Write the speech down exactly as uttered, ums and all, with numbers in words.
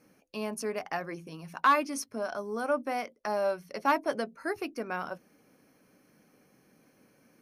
answer to everything. If I just put a little bit of if I put the perfect amount of